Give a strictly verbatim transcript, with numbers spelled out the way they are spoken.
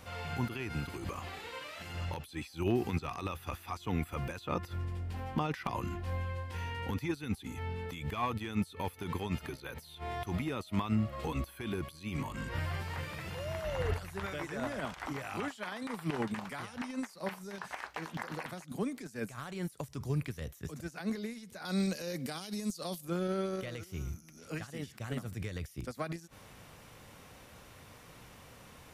und reden drüber. Ob sich so unser aller Verfassung verbessert? Mal schauen. Und hier sind sie, die Guardians of the Grundgesetz, Tobias Mann und Philipp Simon. Da sind wir da wieder. Sind wir. Ja. Frisch eingeflogen. Guardians of the... Äh, was? Grundgesetz? Guardians of the Grundgesetz. Ist und das ist angelegt an äh, Guardians of the... Galaxy. Richtig, Guardians, Guardians genau. of the Galaxy. Das war dieses...